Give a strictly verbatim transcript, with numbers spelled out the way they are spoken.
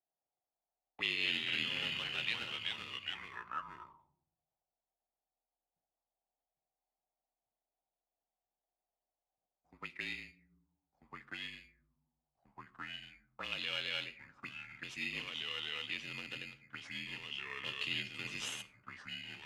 Vale, vale, vale. Pues sí, vale, vale, vale. Ese es Magdalena. Ok, entonces